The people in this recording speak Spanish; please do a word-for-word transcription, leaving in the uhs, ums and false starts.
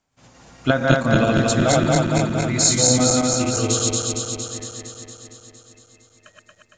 Planta con el rizomas y